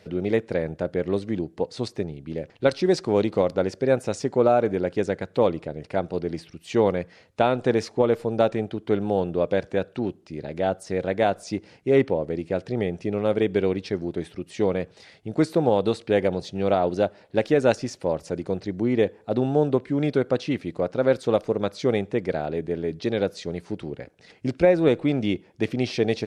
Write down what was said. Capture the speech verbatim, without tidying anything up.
duemilatrenta per lo sviluppo sostenibile. L'arcivescovo ricorda l'esperienza secolare della Chiesa Cattolica nel campo dell'istruzione, tante le scuole fondate in tutto il mondo, aperte a tutti, ragazze e ragazzi e ai poveri che altrimenti non avrebbero ricevuto istruzione. In questo modo, spiega Monsignor Ausa, la Chiesa si sforza di contribuire ad un mondo più unito e pacifico attraverso la formazione integrale delle generazioni future. Il presule quindi definisce necessario